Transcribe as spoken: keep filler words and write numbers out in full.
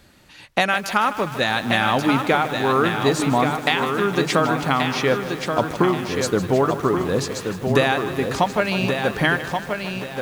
And on top of that now, we've got word this month, after the Charter Township approved this, their board approved this, that the company, the parent company,